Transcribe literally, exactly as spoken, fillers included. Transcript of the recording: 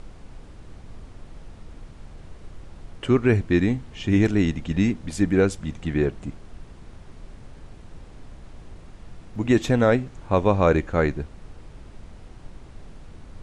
Tur rehberi şehirle ilgili bize biraz bilgi verdi. Bu geçen ay hava harikaydı.